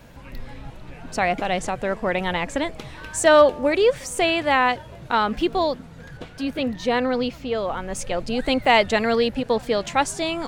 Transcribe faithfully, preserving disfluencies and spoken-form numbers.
Sorry, I thought I stopped the recording on accident. So where do you say that um, people, do you think generally feel on this scale? Do you think that generally people feel trusting,